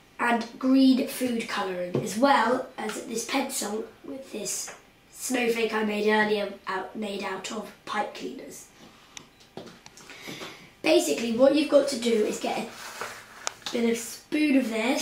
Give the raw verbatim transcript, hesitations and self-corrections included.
and green food colouring, as well as this pencil with this snowflake I made earlier out, made out of pipe cleaners. Basically what you've got to do is get a bit of spoon of this